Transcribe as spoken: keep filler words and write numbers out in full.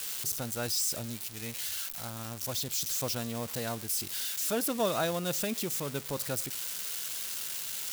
spędzać z Onigiri uh, właśnie przy tworzeniu tej audycji. First of all, I want to thank you for the podcast.